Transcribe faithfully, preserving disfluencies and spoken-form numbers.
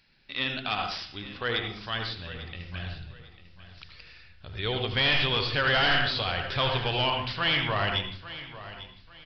in us. We pray in Christ's name, amen. Uh, the old evangelist Harry Ironside tells of a long train riding